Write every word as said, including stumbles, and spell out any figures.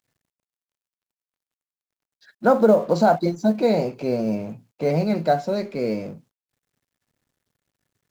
No, pero, o sea, piensa que, que, que es en el caso de que